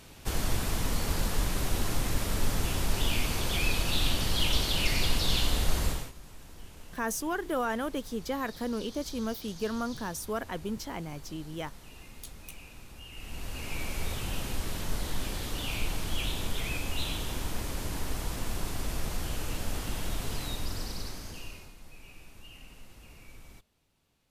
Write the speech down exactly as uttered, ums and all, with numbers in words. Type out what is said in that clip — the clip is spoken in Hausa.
Kasuwar Dawanau da ke jihar Kano ita ce mafi girman kasuwar abinci a Najeriya.